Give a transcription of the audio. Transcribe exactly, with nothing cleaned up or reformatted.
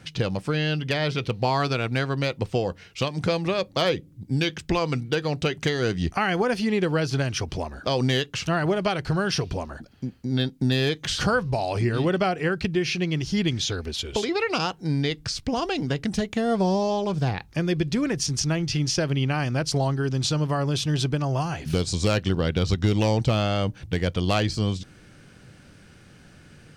Tell my friends, guys at the bar that I've never met before, something comes up, hey, Nick's Plumbing, they're going to take care of you. All right, what if you need a residential plumber? Oh, Nick's. All right, what about a commercial plumber? N- Nick's. Curveball here. What about air conditioning and heating services? Believe it or not, Nick's Plumbing, they can take care of all of that. And they've been doing it since nineteen seventy-nine. That's longer than some of our listeners have been alive. That's exactly right. That's a good long time. They got the license.